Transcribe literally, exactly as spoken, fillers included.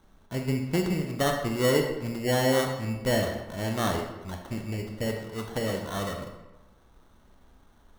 I've been thinking about the road and wire and bell all night. My teammate said it's an item.